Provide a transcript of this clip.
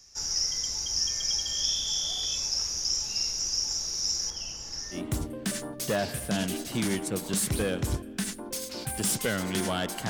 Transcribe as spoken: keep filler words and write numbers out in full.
Death and tears of despair, despairingly wide